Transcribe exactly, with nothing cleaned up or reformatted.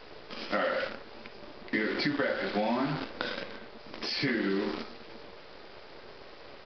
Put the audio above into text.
Alright. Here's two practice. One, two.